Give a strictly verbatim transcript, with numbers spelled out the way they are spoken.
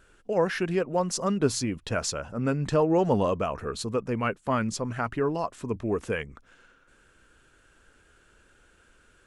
Or should he at once undeceive Tessa and then tell Romola about her so that they might find some happier lot for the poor thing?